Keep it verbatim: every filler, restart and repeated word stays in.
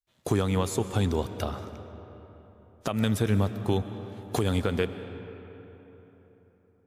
고양이와 소파에 누웠다. 땀냄새를 맡고 고양이가 내